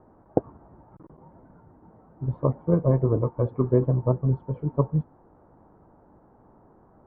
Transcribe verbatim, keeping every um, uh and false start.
The software I develop has to build and run on a special company's